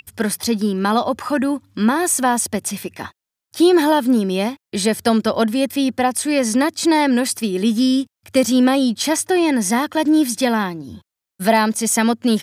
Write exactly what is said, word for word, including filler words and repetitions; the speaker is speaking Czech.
v prostředí maloobchodu má svá specifika. Tím hlavním je, že v tomto odvětví pracuje značné množství lidí, kteří mají často jen základní vzdělání. V rámci samotných